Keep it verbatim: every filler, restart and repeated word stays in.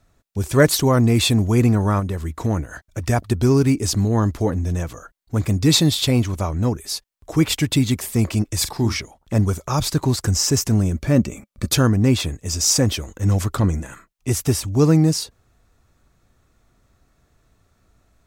With threats to our nation waiting around every corner, adaptability is more important than ever. When conditions change without notice, quick strategic thinking is crucial. And with obstacles consistently impending, determination is essential in overcoming them. It's this willingness